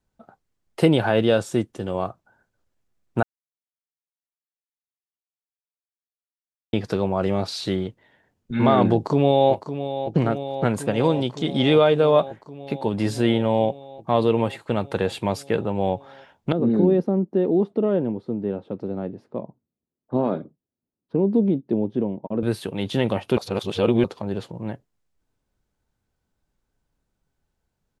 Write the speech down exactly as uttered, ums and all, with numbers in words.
手に入りやすいっていうのは、何とかもありますし、うまあん。僕も、僕も、僕な、も、なんですか、日本に僕いる間はも、僕結構自炊のも、ハードルも低くなったりはしますけれども、なんか京平うん。さんってオーストラリアにも住んでいらっしゃったじゃないですか。はい。その時ってもちろん、あれですよね。一年間一人暮らしとしてあるぐらいって感じですもんね。